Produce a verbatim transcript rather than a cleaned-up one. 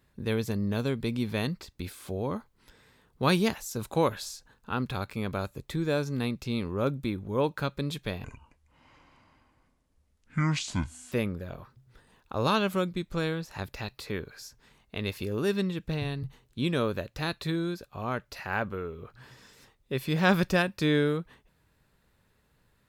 there is another big event before? Why, yes, of course. I'm talking about the two thousand nineteen Rugby World Cup in Japan. Here's the thing, though. A lot of rugby players have tattoos. And if you live in Japan, you know that tattoos are taboo. If you have a tattoo,